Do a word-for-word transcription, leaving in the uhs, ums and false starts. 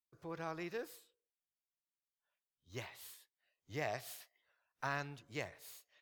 support our leaders? Yes, yes, and yes.